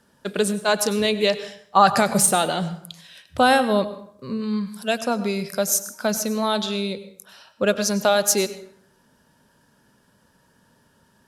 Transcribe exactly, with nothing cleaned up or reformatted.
reprezentacijom negdje, a kako sada? Pa evo, m, rekla bih kad, kad si mlađi u reprezentaciji